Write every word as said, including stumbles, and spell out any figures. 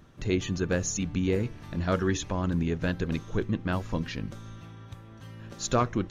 limitations of S C B A, and how to respond in the event of an equipment malfunction. Stocked with